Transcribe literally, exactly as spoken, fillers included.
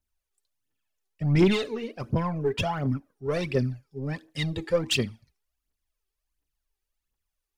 Immediately upon retirement, Reagan went into coaching.